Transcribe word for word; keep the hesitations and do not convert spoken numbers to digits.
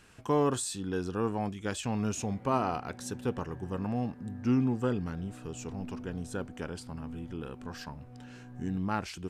Encore si les revendications ne sont pas acceptées par le gouvernement, deux nouvelles manifs seront organisées à Bucarest en avril prochain. Une marche de